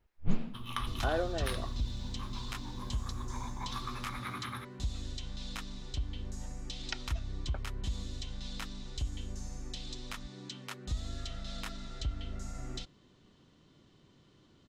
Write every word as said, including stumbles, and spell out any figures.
I don't know yet.